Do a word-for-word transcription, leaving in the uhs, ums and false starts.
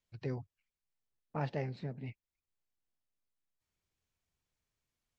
करते हो पास टाइम्स में अपने?